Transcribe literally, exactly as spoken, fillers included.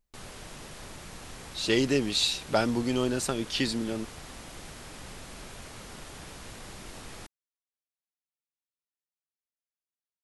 Şey demiş, ben bugün oynasam iki yüz milyon.